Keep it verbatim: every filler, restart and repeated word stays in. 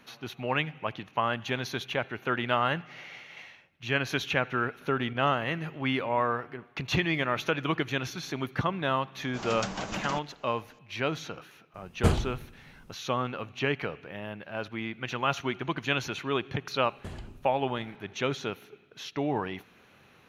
this morning, I'd like you to find Genesis chapter thirty-nine. Genesis chapter thirty-nine. We are continuing in our study of the book of Genesis, and we've come now to the account of Joseph. Uh, Joseph, a son of Jacob. And as we mentioned last week, the book of Genesis really picks up following the Joseph story